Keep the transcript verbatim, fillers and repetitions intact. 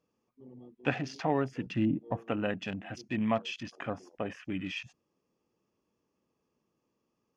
The historicity of the legend has been much discussed by Swedish